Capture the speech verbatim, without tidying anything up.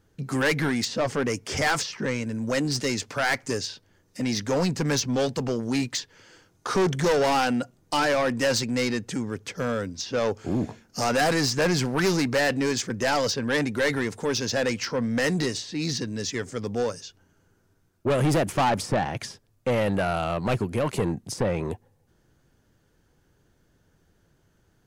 Gregory suffered a calf strain in Wednesday's practice, and he's going to miss multiple weeks. Could go on I R designated to return. So uh, that is that is really bad news for Dallas. And Randy Gregory, of course, has had a tremendous season this year for the boys. Well, he's had five sacks, and uh, Michael Gehlken saying